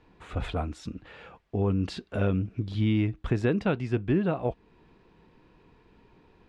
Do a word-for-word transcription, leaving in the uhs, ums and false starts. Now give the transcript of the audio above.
verpflanzen. Und ähm, je präsenter diese Bilder auch